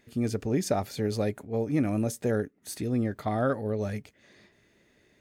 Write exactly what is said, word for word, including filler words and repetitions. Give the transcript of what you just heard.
as a police officer is like, well, you know, unless they're stealing your car or like,